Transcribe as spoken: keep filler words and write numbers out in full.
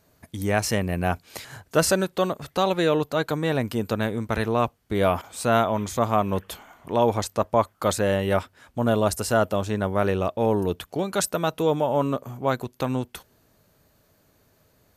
jäsenenä. Tässä nyt on talvi ollut aika mielenkiintoinen ympäri Lappia. Sää on sahannut lauhasta pakkaseen ja monenlaista säätä on siinä välillä ollut. Kuinka tämä, Tuomo, on vaikuttanut